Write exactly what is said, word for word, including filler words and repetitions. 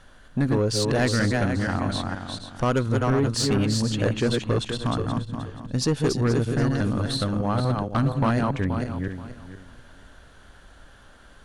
Nicholas, staggering from the house, thought of the hurried scene which had just closed upon him, as if it were the phantom of some wild, unquiet dream.